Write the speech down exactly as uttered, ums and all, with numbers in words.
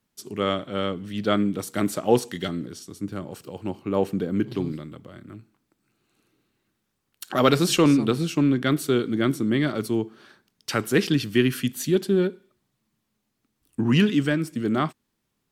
oder äh, wie dann das Ganze ausgegangen ist. Das sind ja oft auch noch laufende Ermittlungen dann dabei. Ne? Aber das ist schon, das ist schon eine ganze, eine ganze Menge. Also tatsächlich verifizierte Real Events, die wir nach